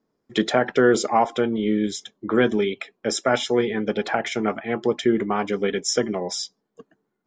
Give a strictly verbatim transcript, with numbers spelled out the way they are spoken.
Detectors often used grid leak, especially in the detection of amplitude-modulated signals.